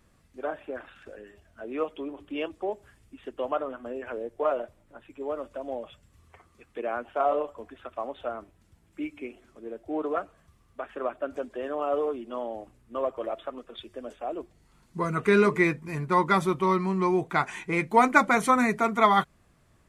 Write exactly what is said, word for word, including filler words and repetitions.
gracias eh, a Dios tuvimos tiempo y se tomaron las medidas adecuadas. Así que bueno, estamos esperanzados con que esa famosa pique de la curva va a ser bastante atenuado y no, no va a colapsar nuestro sistema de salud. Bueno, que es lo que en todo caso todo el mundo busca. Eh, ¿Cuántas personas están trabajando